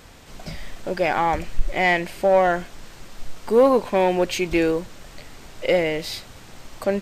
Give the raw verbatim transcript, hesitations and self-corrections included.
Okay, um, and for Google Chrome, what you do is